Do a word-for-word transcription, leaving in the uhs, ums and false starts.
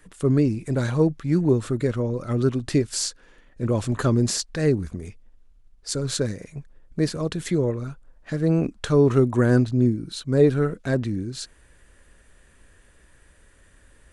for me, and I hope you will forget all our little tiffs, and often come and stay with me." So saying, Miss Altifiorla, having told her grand news, made her adieus,